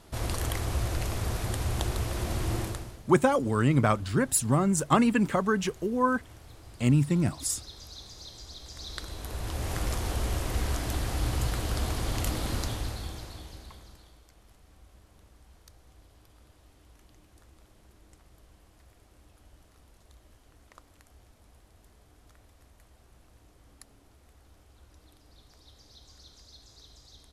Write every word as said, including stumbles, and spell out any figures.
without worrying about drips, runs, uneven coverage, or anything else.